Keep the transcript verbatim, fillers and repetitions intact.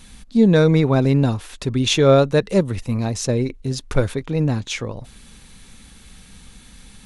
You know me well enough to be sure that everything I say is perfectly natural.